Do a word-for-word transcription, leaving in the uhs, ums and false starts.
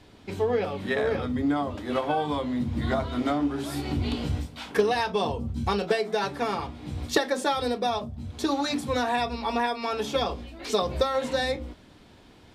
For real, for yeah, real. Let me know. Get a hold of me. You got the numbers. Collabo on the bank dot com. Check us out in about two weeks when I have them. I'm gonna have them on the show. So Thursday,